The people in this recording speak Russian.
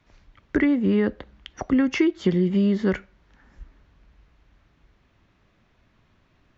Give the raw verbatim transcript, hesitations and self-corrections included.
привет включи телевизор